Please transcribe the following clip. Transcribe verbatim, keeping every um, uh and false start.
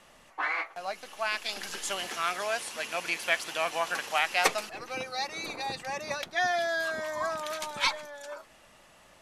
I like the quacking because it's so incongruous. Like, nobody expects the dog walker to quack at them. Everybody ready? You guys ready? Like, yeah!